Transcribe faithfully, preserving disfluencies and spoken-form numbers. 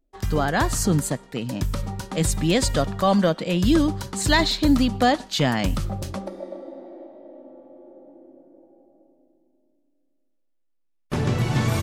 द्वारा सुन सकते हैं। S B S dot com dot A you slash Hindi पर जाएं।